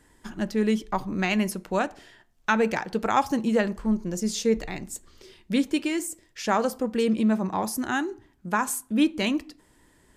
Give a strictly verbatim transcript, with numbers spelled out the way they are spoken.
Natürlich auch meinen Support, aber egal, du brauchst einen idealen Kunden, das ist Schritt eins. Wichtig ist, schau das Problem immer vom Außen an, was, wie denkt